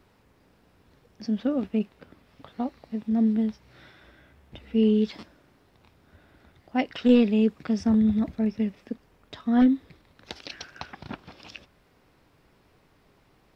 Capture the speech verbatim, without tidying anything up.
some sort of big clock with numbers to read quite clearly because I'm not very good with the time.